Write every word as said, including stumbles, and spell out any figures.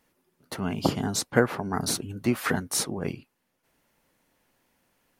To enhance performance in different ways.